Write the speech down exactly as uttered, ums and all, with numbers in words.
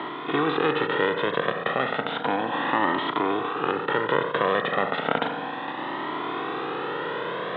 He was educated at Twyford School, Harrow School and Pembroke College, Oxford.